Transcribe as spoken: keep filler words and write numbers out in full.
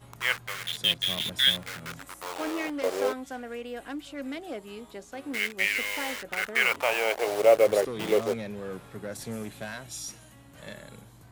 When hearing their songs on the radio, I'm sure many of you, just like me, were surprised about their age. We're still young and we're progressing really fast, and